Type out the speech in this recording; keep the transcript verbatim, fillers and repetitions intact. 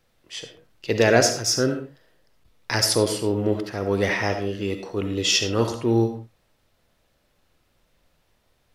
میشه که در اصل اصلا اساس و محتوای حقیقی کل شناخت و